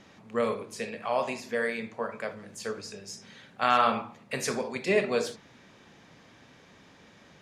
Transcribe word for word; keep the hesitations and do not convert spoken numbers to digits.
roads and all these very important government services. Um, and so what we did was